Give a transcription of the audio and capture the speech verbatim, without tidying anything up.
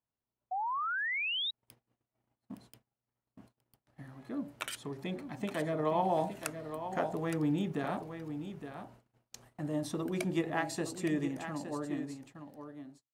There we go. So we think I think I got it all, I think I got it all cut the way we need that. The way we need that. And then so that we can get access to the internal organs.